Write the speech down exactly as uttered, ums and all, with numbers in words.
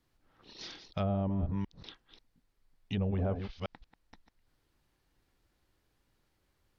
Um, you know, we have